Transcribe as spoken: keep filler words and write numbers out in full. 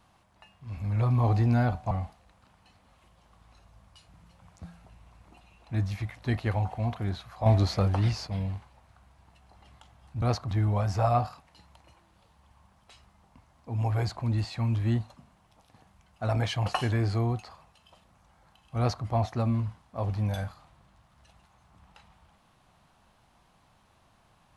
L'homme ordinaire, par les difficultés qu'il rencontre et les souffrances de sa vie sont presque dues au hasard, aux mauvaises conditions de vie, à la méchanceté des autres. Voilà ce que pense l'homme ordinaire.